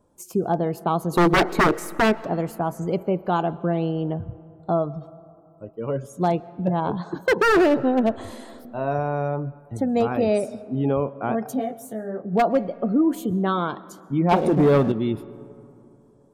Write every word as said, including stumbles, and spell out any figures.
to other spouses, or what to expect other spouses if they've got a brain of like yours, like yeah. um, to make advice. it, you know, or I, tips, or what would who should not? You have to be able to be